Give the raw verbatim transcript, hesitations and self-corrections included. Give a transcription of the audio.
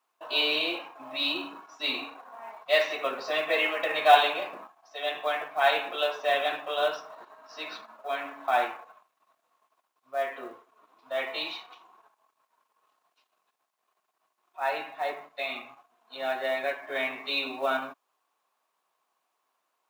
A B C S equal to semi perimeter निकालेंगे seven point five plus seven plus six point five by two that is five five ten, ये आ जाएगा twenty one